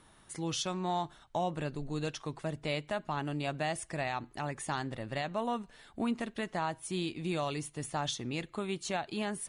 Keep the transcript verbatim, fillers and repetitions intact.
Slušamo obradu gudačkog kvarteta Panonija beskraja Aleksandre Vrebalov u interpretaciji violiste Saše Mirkovića i ansambla